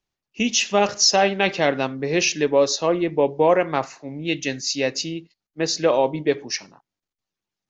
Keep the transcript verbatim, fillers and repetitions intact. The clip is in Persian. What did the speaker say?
هیچوقت سعی نکردم بهش لباسهای با بار مفهومی جنسیتی مثل آبی بپوشونم.